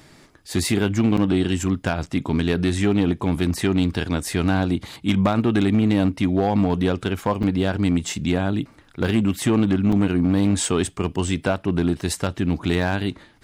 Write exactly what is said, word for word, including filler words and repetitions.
Se si raggiungono dei risultati, come le adesioni alle convenzioni internazionali, il bando delle mine antiuomo o di altre forme di armi micidiali, la riduzione del numero immenso e spropositato delle testate nucleari,